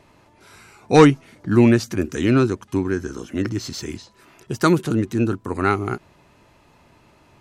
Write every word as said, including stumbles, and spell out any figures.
Hoy, lunes treinta y uno de octubre de dos mil dieciséis, estamos transmitiendo el programa